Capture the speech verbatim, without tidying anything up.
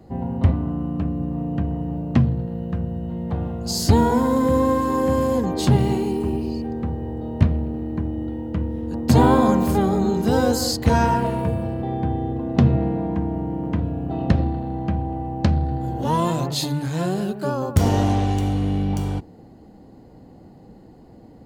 Watching her go by.